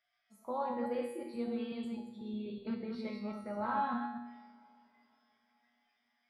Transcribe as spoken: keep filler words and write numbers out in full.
as coisas, esse dia mesmo que eu deixei você lá,